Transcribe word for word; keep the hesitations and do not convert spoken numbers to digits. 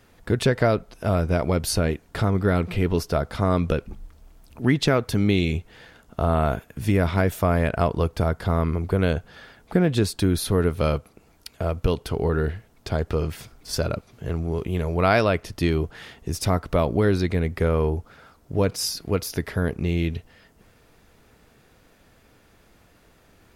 go check out uh, that website, common ground cables dot com. But reach out to me uh, via hi-fi at outlook dot com. I'm gonna I'm gonna just do sort of a, a built to order type of setup, and we'll, you know, what I like to do is talk about where is it going to go, what's what's the current need.